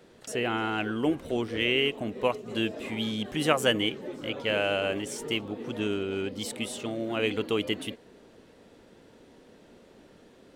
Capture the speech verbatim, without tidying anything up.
C'est un long projet qu'on porte depuis plusieurs années et qui a nécessité beaucoup de discussions avec l'autorité de tutelle.